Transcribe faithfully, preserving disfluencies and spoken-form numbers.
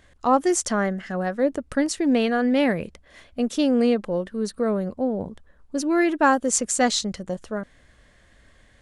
All this time, however, the prince remained unmarried, and King Leopold, who was growing old, was worried about the succession to the throne.